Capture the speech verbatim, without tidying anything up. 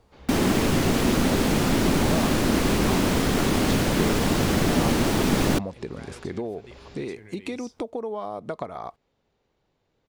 思ってるんですけど、で行けるところはだから